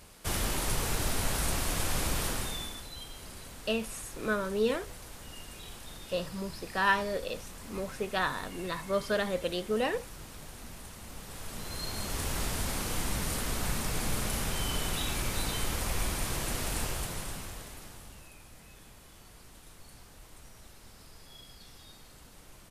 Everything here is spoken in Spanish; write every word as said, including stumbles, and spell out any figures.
Es Mamma Mía, es musical, es música las dos horas de película.